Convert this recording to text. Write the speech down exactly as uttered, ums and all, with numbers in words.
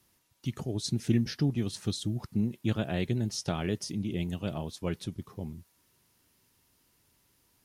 Die großen Filmstudios versuchten, ihre eigenen Starlets in die engere Auswahl zu bekommen.